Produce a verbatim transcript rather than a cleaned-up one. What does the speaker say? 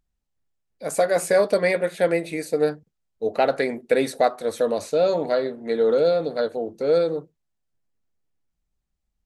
A saga Cell também é praticamente isso, né? O cara tem três, quatro transformação, vai melhorando, vai voltando.